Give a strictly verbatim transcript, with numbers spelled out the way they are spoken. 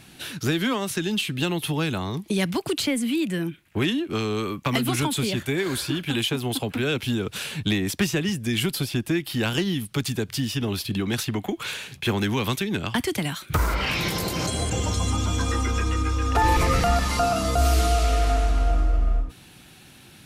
Vous avez vu, hein, Céline, je suis bien entouré là. Hein. Il y a beaucoup de chaises vides. Oui, euh, pas mal Elles de jeux de société aussi, puis les chaises vont se remplir, et puis euh, les spécialistes des jeux de société qui arrivent petit à petit ici dans le studio. Merci beaucoup. Puis rendez-vous à vingt et une heures. À tout à l'heure.